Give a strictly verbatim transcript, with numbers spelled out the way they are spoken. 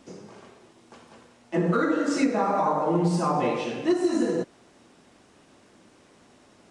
An urgency about our own salvation. This isn't